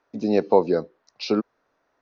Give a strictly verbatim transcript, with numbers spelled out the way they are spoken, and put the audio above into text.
nigdy nie powie, czy